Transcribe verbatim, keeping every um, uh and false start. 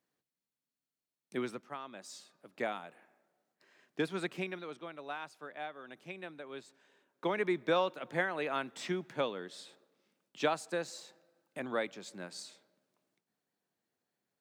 It was the promise of God. This was a kingdom that was going to last forever, and a kingdom that was going to be built apparently on two pillars, justice and righteousness.